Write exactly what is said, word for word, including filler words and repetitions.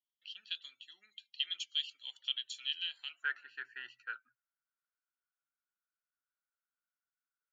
Kindheit und Jugend dementsprechend auch traditionelle handwerkliche Fähigkeiten.